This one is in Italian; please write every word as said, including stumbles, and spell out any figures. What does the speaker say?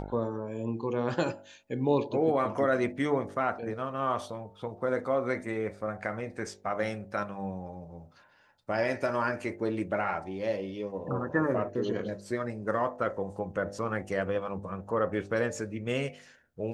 è ancora è molto più Oh, ancora di complicato. più, infatti, Eh, no, no, sono quelle cose che francamente spaventano, spaventano anche quelli bravi. eh. Io no, ho fatto certo, delle certo. immersioni in grotta con, con persone che avevano ancora più esperienza di me. Un